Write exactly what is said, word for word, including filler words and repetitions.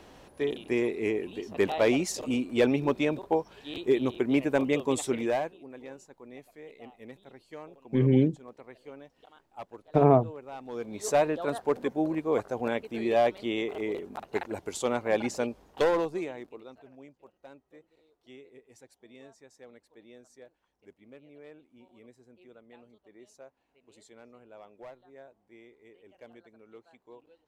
de, de, del país y, y al mismo tiempo eh, nos permite también consolidar una alianza con F en, en esta región, como uh-huh. lo hemos hecho en otras regiones, aportando, ¿verdad?, a modernizar el transporte público. Esta es una actividad que eh, las personas realizan todos los días y por lo tanto es muy importante que esa experiencia sea una experiencia de primer nivel y, y en ese sentido también nos interesa posicionarnos en la vanguardia del cambio tecnológico